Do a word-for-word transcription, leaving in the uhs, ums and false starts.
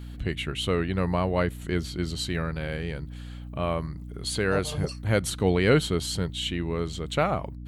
picture. So, you know, my wife is, is a C R N A, and um, Sarah's had, had scoliosis since she was a child.